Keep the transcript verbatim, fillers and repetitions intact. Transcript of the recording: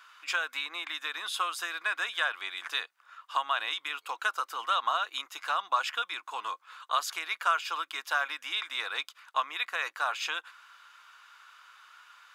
Dini liderin sözlerine de yer verildi. Hamaney bir tokat atıldı ama intikam başka bir konu. Askeri karşılık yeterli değil diyerek Amerika'ya karşı